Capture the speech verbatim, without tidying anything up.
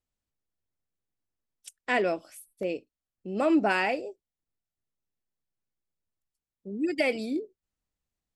Alors, c'est Mumbai, New Delhi,